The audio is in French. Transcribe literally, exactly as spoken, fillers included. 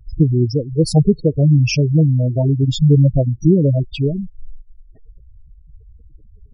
Est-ce que vous ressentez qu'il y a quand même un changement dans l'évolution des mentalités à l'heure actuelle?